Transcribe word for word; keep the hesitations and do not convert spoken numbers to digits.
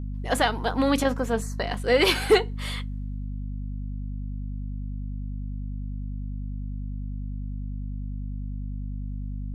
O sea, muchas cosas feas.